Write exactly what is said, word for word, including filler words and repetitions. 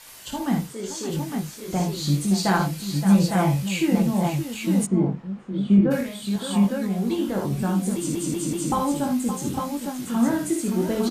充满自信，但实际上内在怯懦屈服。许多人许多努力的武装自己，包装自己，好让自己不被